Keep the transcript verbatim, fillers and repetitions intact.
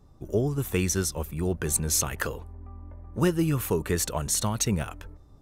all the phases of your business cycle. Whether you're focused on starting up,